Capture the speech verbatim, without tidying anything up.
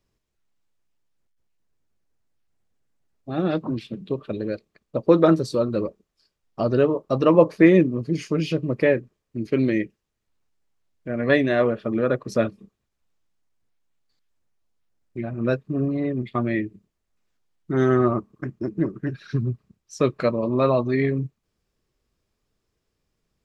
انا يا ابني مش دكتور، خلي بالك. طب خد بقى انت السؤال ده بقى. اضرب اضربك فين مفيش في وشك مكان. من فيلم ايه؟ يعني باينه قوي، خلي بالك، وسهل. جعلتني محامية. آه. سكر والله العظيم.